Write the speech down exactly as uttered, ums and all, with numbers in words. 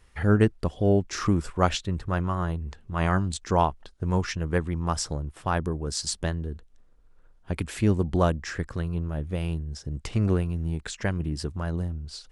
I heard it, the whole truth rushed into my mind. My arms dropped, the motion of every muscle and fiber was suspended. I could feel the blood trickling in my veins and tingling in the extremities of my limbs.